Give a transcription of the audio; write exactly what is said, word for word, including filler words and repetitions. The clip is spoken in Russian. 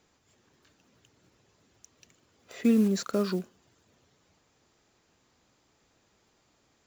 фильм не скажу